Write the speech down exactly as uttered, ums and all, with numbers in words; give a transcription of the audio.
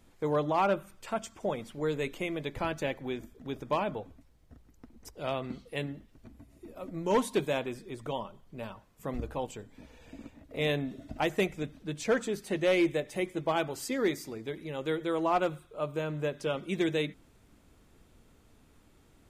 There were a lot of touch points where they came into contact with, with the Bible. Um, and most of that is, is gone now from the culture. And I think that the churches today that take the Bible seriously, there, you know, there, there are a lot of, of them that um, either they